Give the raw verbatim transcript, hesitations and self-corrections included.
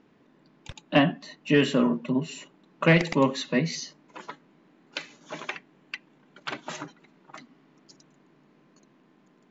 and GeoServer Tools, create workspace.